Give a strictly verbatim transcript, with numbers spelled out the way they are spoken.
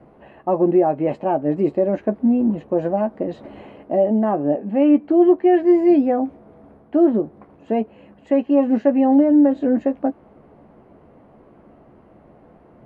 Algum dia havia estradas disto, eram os caminhinhos com as vacas, nada. Veio tudo o que eles diziam, tudo. Sei, sei que eles não sabiam ler, mas não sei como é.